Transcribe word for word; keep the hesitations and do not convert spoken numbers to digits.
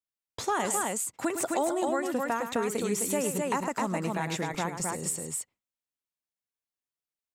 Plus, Plus Quince, Quince only works with factories that use safe and ethical manufacturing practices.